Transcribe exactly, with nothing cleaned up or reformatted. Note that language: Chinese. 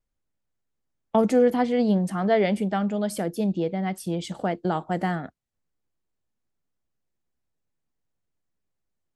哦，就是他是隐藏在人群当中的小间谍，但他其实是坏老坏蛋了。